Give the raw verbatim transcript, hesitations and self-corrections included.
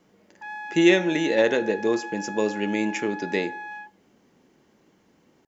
P M Lee added that those principles remain true today